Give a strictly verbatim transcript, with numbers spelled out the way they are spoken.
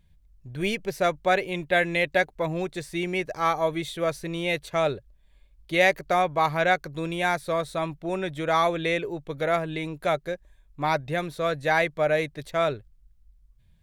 द्वीपसभपर इन्टरनेटक पहुँच सीमित आ अविश्वसनीय छल, किएक तँ बाहरक दुनियासँ सम्पूर्ण जुड़ाव लेल उपग्रह लिङ्कक माध्यमसँ जाय पड़ैत छल।